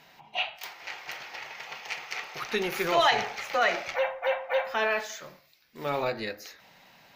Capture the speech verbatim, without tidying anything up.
Ух ты, нифига. Стой, стой. Хорошо. Молодец.